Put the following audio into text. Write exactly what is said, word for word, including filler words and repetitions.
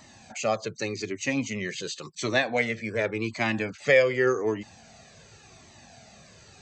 snapshots of things that have changed in your system. So that way, if you have any kind of failure or